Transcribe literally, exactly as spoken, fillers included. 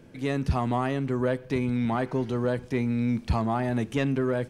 Again, Tom Eyen directing, Michael directing, Tom Eyen again directing.